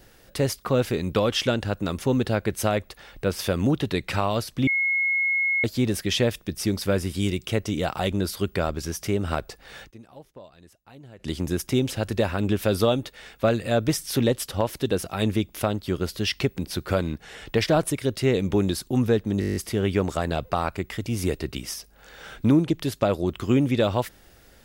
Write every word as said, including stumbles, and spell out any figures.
Testkäufe in Deutschland hatten am Vormittag gezeigt, das vermutete Chaos blieb. Jedes Geschäft bzw. jede Kette ihr eigenes Rückgabesystem hat. Den Aufbau eines einheitlichen Systems hatte der Handel versäumt, weil er bis zuletzt hoffte, das Einwegpfand juristisch kippen zu können. Der Staatssekretär im Bundesumweltministerium Rainer Barke kritisierte dies. Nun gibt es bei Rot-Grün wieder Hoffnung.